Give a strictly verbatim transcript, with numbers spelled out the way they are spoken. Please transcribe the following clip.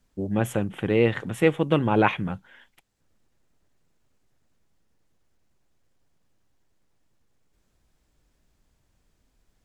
ومثلا فراخ، بس هي يفضل مع لحمة.